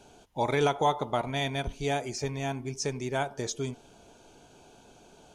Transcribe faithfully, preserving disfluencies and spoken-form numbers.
Horrelakoak barne-energia izenean biltzen dira testuinguruan.